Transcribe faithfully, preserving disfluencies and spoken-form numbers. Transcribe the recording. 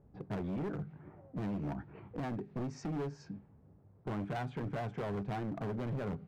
a year anymore. And we see this going faster and faster all the time. Are we going to hit a